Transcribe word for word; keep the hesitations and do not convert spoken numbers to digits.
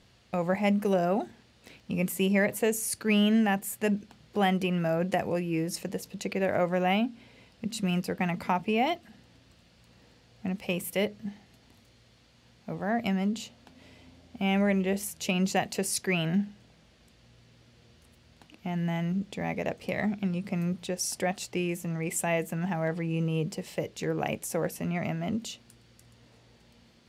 overhead glow. You can see here it says screen. That's the blending mode that we'll use for this particular overlay, which means we're going to copy it. I'm going to paste it over our image, and we're going to just change that to screen and then drag it up here, and you can just stretch these and resize them however you need to fit your light source in your image.